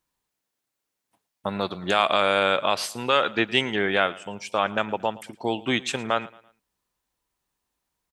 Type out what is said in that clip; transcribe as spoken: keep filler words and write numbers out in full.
Anladım. Ya e, aslında dediğin gibi, yani sonuçta annem babam Türk olduğu için ben